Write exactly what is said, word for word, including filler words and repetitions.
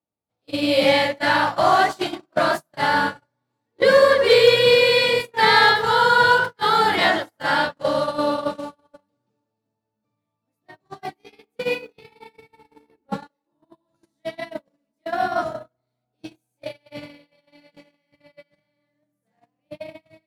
И это очень просто. Любить того, кто рядом с тобой. С тобой дети небо уже уйдет, и все согреет.